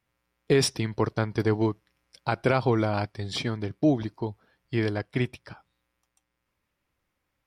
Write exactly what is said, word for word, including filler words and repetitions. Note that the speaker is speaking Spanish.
Este importante debut atrajo la atención del público y de la crítica.